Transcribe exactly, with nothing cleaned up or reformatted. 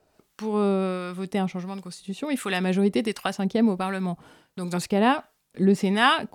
pour euh, voter un changement de constitution, il faut la majorité des trois cinquièmes au Parlement. Donc dans ce cas-là, le Sénat